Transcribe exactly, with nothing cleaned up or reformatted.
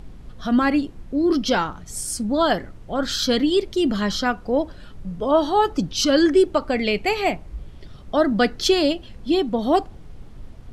हमारी ऊर्जा, स्वर और शरीर की भाषा को बहुत जल्दी पकड़ लेते हैं और बच्चे ये बहुत